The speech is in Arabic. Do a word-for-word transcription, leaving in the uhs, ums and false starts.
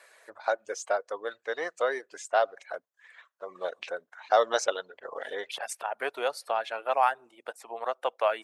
تجيب حد است طب أنت ليه طيب تستعبد حد؟ طب ما أنت أنت حاول مثلًا اللي هو إيه مش هاستعبده يا اسطى، هاشغّله عندي بس بمرتب ضعيف.